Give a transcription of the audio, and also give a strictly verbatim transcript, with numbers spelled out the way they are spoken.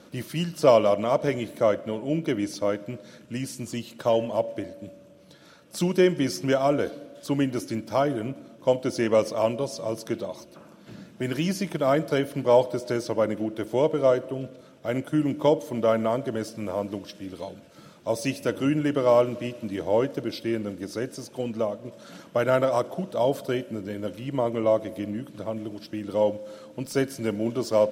Die Vielzahl an Abhängigkeiten und Ungewissheiten ließen sich kaum abbilden. Zudem wissen wir alle, zumindest in Teilen, kommt es jeweils anders als gedacht. Wenn Risiken eintreffen, braucht es deshalb eine gute Vorbereitung, einen kühlen Kopf und einen angemessenen Handlungsspielraum. Aus Sicht der Grünliberalen bieten die heute bestehenden Gesetzesgrundlagen bei einer akut auftretenden Energiemangellage genügend Handlungsspielraum und setzen dem Bundesrat